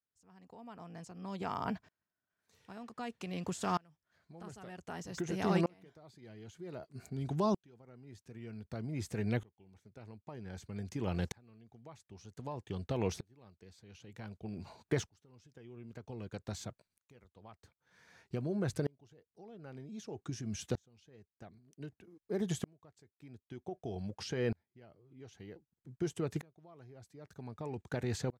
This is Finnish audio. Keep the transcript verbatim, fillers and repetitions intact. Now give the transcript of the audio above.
vähän niin kuin oman onnensa nojaan? Vai onko kaikki niin kuin saanut tasavertaisesti ja oikein? Oikeita asiaa. Jos vielä niin kuin valtiovarainministeriön tai ministerin näkökulmasta, niin tämähän on painajaismainen tilanne, että hän on niin kuin vastuussa että valtion taloudellisessa tilanteessa, jossa ikään kuin keskustelu on sitä juuri, mitä kollegat tässä kertovat. Ja mun mielestä niin kuin se olennainen iso kysymys tässä on se, että nyt erityisesti mun katse kiinnittyy kokoomukseen, ja jos he pystyvät ikään kuin vaaleihin asti jatkamaan Gallup-kärjessä,